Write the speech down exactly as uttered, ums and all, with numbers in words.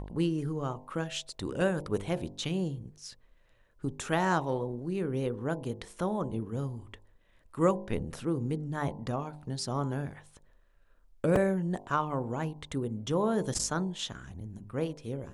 we who are crushed to earth with heavy chains, who travel a weary, rugged, thorny road, groping through midnight darkness on earth, earn our right to enjoy the sunshine in the great hereafter.